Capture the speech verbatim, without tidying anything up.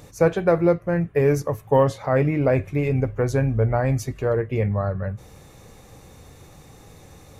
Such a development is, of course, highly likely in the present benign security environment.